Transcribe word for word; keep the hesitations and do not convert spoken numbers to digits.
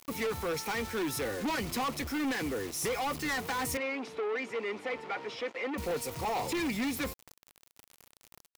If you're a first-time cruiser. One, talk to crew members. They often have fascinating stories and insights about the ship and the ports of call. Two, use the